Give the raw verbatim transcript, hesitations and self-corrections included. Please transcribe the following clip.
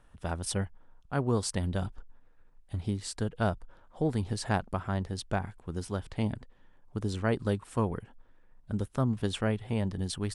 Vavasor, I will stand up." And he stood up, holding his hat behind his back with his left hand, with his right leg forward, and the thumb of his right hand in his waistcoat